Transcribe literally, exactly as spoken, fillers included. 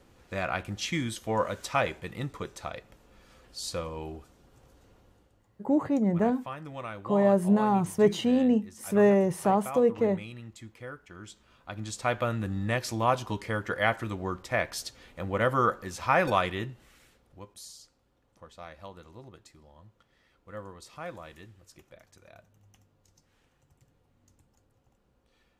that I can choose for a type, an input type. So kuhinji, da, koja zna sve čini, sve sastojke. I can just type on the next logical character after the word text, and whatever is highlighted, whoops, of course I held it a little bit too long, whatever was highlighted, let's get back to that.